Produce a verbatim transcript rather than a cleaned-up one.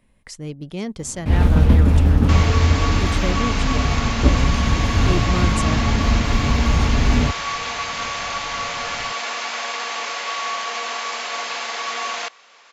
They began to set out on their return, which they reached eight months after.